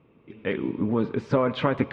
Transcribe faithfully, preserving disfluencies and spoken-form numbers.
it was, so I tried to